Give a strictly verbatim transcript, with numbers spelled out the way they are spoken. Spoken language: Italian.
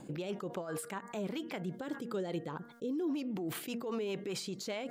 Wielkopolska è ricca di particolarità e nomi buffi come pescicè,